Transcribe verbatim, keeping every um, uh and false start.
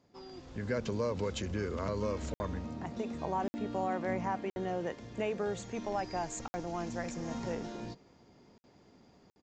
You've got to love what you do. I love farming. I think a lot of people are very happy to know that neighbors, people like us, are the ones raising the food.